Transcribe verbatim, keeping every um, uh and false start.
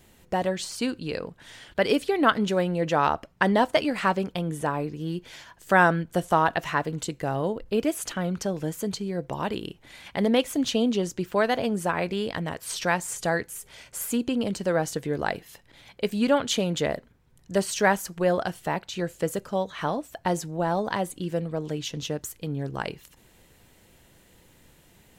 better suit you. But if you're not enjoying your job enough that you're having anxiety from the thought of having to go, it is time to listen to your body and to make some changes before that anxiety and that stress starts seeping into the rest of your life. If you don't change it, the stress will affect your physical health as well as even relationships in your life.